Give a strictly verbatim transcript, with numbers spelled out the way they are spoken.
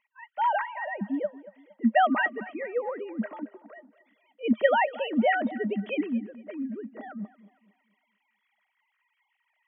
I thought I had ideals and felt my superiority and consequence until I came down to the beginning of things with them.